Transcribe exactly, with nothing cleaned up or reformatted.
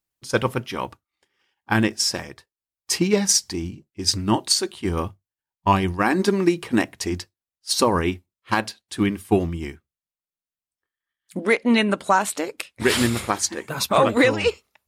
set off a job, and it said, T S D is not secure. I randomly connected. Sorry, had to inform you. Written in the plastic? Written in the plastic. That's pretty Oh, really? Cool.